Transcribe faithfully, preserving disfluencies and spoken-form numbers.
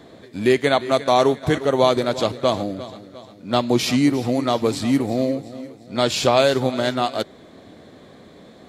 लेकिन अपना तारुफ फिर करवा देना चाहता हूँ, ना मुशीर हूँ, ना वजीर हूँ, ना शायर हूँ मैं, ना